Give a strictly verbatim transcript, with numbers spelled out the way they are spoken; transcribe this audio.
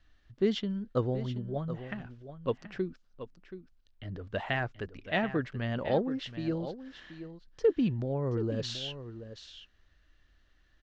vision of only vision one of half only one of the truth, of the truth, and of the half that the, the average man the always, average feels man always feels to be more or less, more or less